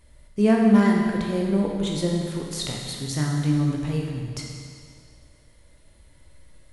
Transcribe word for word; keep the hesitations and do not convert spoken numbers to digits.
The young man could hear naught but his own footsteps resounding on the pavement.